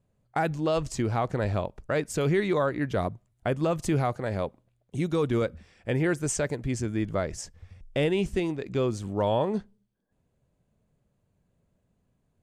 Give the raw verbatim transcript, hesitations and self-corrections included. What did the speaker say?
I'd love to. How can I help? Right? So here you are at your job. I'd love to. How can I help? You go do it. And here's the second piece of the advice. Anything that goes wrong,